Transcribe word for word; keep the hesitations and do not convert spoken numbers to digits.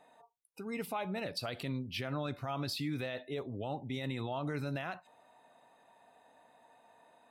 three to five minutes. I can generally promise you that it won't be any longer than that.